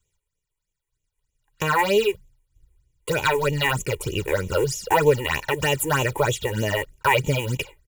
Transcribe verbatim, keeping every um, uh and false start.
I, I wouldn't ask it to either of those. I wouldn't, that's not a question that I think